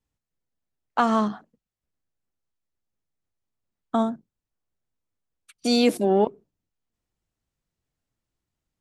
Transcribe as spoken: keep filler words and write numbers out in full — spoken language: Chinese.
啊，嗯，西服。